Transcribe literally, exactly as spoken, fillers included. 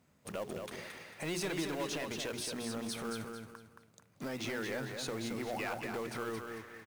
double. And he's going to be at the World Championships. I mean, he runs for Nigeria, so he, he won't yeah, have to yeah. go through